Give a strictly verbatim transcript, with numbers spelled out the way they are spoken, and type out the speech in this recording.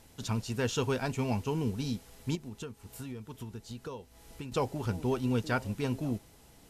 是长期在社会安全网中努力弥补政府资源不足的机构，并照顾很多因为家庭变故